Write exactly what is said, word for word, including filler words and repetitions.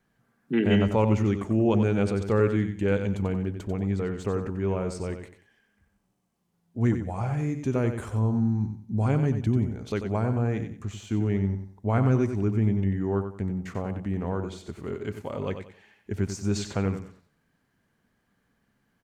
Mm-hmm. And I thought it was really cool. And then as I started to get into my mid-twenties, I started to realize, like, wait, why did I come, why am I doing this? Like, why am I pursuing, why am I, like, living in New York and trying to be an artist if, if I, like, if it's this kind of